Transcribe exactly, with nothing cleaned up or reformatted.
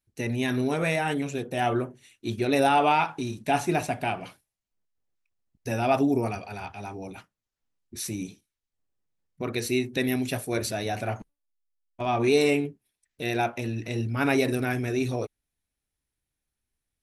Tenía nueve años, de te hablo, y yo le daba y casi la sacaba. Te daba duro a la, a la, a la bola. Sí, porque sí tenía mucha fuerza y atrapaba bien. El, el, el manager de una vez me dijo,